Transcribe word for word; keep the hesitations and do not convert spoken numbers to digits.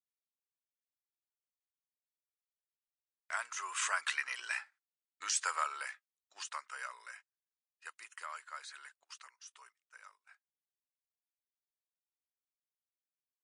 Andrew Franklinille, ystävälle, kustantajalle ja pitkäaikaiselle kustannustoimittajalle.